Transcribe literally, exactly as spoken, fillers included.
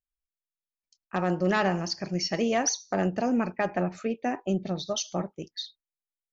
Abandonaren les carnisseries per entrar al mercat de la fruita entre els dos pòrtics.